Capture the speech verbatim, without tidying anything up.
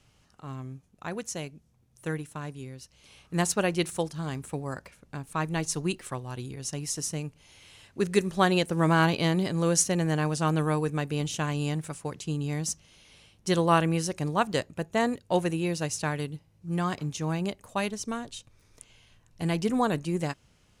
um, I would say thirty-five years. And that's what I did full-time for work, uh, five nights a week for a lot of years. I used to sing with Good and Plenty at the Ramada Inn in Lewiston, and then I was on the road with my band Cheyenne for fourteen years. Did a lot of music and loved it. But then over the years I started not enjoying it quite as much, and I didn't want to do that.